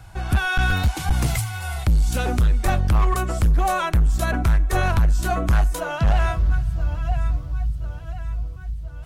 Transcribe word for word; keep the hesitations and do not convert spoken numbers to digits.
Şarmanga kavrum sıkanım, şarmanga her şey masaya.